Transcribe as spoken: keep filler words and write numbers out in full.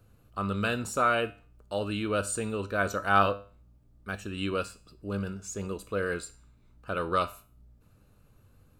On the men's side, all the U S singles guys are out. Actually, the U S women singles players had a rough